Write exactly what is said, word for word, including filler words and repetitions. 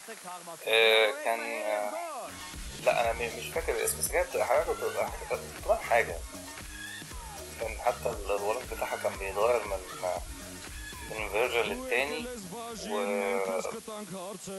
آه كان آه لا انا مش فاكر الاسم، بس كانت حاجه بتبقى حاجه كان حتى الولد بتاعها كان بيتغير من من فيرجن للتاني و